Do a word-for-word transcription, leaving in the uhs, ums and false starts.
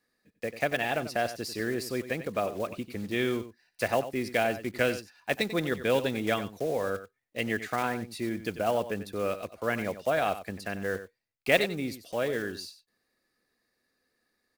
that Kevin Adams has to seriously think about what he can do to help these guys, because I think when you're building a young core and you're trying to develop into a, a perennial playoff contender, getting these players